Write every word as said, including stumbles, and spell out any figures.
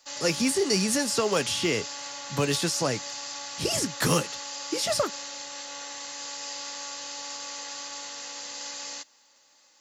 Like, he's in he's in so much shit, but it's just like, he's good. He's just a